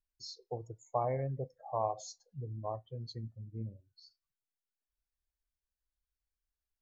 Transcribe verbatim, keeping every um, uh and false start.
of the firing that caused the Martians inconvenience.